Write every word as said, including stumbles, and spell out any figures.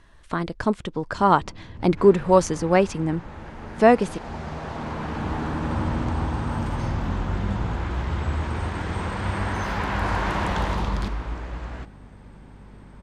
find a comfortable cart and good horses awaiting them, Fergus